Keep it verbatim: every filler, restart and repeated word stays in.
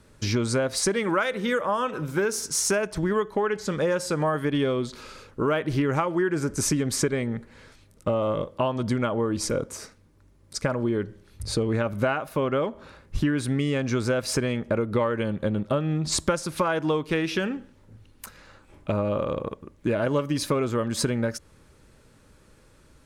Joseph sitting right here on this set. We recorded some A S M R videos right here. How weird is it to see him sitting uh, on the Do Not Worry set? It's kind of weird. So we have that photo. Here's me and Joseph sitting at a garden in an unspecified location. Uh, yeah, I love these photos where I'm just sitting next